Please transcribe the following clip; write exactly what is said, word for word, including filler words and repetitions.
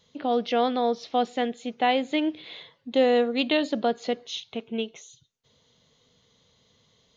Clinical journals for sensitizing the readers about such techniques.